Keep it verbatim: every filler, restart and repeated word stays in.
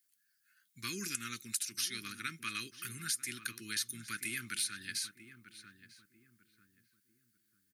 Va ordenar la construcció del gran palau en un estil que pogués competir amb Versalles.